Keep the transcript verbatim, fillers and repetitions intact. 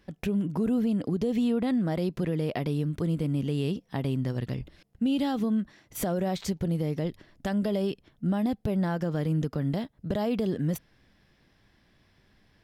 மற்றும் குருவின் உதவியுடன் மறைபொருளை அடையும் புனித நிலையை அடைந்தவர்கள். மீராவும் சௌராஷ்டிர புனிதர்கள் தங்களை மணப்பெண்ணாக வரிந்து கொண்ட பிரைடல் மிஸ்